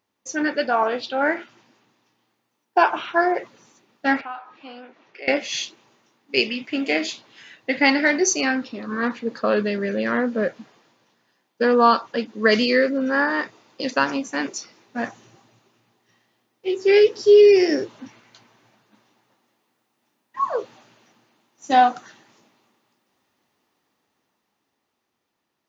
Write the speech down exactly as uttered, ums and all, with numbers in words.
This one at the dollar store. Got hearts. They're hot pinkish, baby pinkish. They're kind of hard to see on camera for the color they really are, but they're a lot like reddier than that, if that makes sense. But it's very cute. Oh. So